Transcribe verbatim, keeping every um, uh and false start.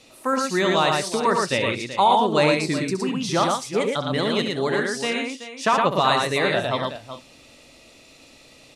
First realized store stage, all the way to did we just hit a million order stage? Shopify's there to help.